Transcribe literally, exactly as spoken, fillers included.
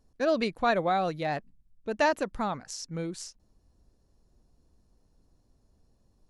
It'll be quite a while yet, but that's a promise, Moose.